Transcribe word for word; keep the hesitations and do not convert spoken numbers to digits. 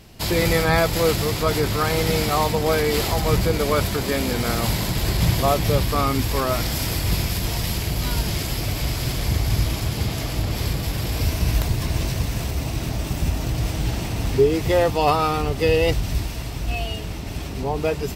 See, Indianapolis looks like it's raining all the way almost into West Virginia now. Lots of fun for us. Be careful, hon, okay? Okay. I'm going back to